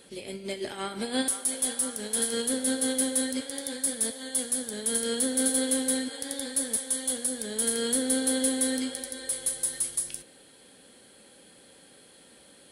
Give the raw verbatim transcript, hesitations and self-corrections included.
لأن الأعمال